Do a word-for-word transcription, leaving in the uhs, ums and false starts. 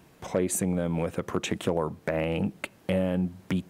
placing them with a particular bank, and be